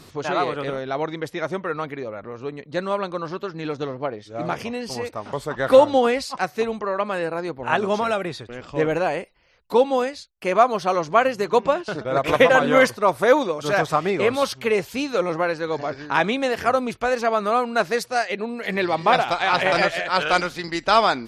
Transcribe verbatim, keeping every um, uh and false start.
Pues nada, oye, vosotros... eh, labor de investigación, pero no han querido hablar. Los dueños ya no hablan con nosotros ni los de los bares. Ya, imagínense cómo, cómo es hacer un programa de radio por la Algo noche. Mal habréis hecho. Mejor. De verdad, ¿eh? ¿Cómo es que vamos a los bares de copas que eran nuestro feudo? O sea, amigos. Hemos crecido en los bares de copas. A mí me dejaron mis padres abandonados en una cesta en, un, en el Bambara. Hasta, hasta, nos, hasta nos invitaban.